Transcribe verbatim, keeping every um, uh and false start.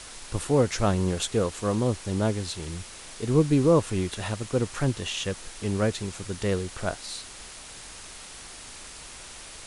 Before trying your skill for a monthly magazine, it would be well for you to have a good apprenticeship in writing for the daily press.